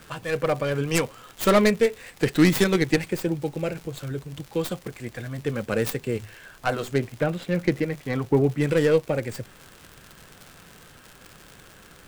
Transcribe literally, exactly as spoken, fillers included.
vas a tener para pagar el mío. Solamente te estoy diciendo que tienes que ser un poco más responsable con tus cosas, porque literalmente me parece que a los veintitantos años que tienes, tienes los huevos bien rayados para que se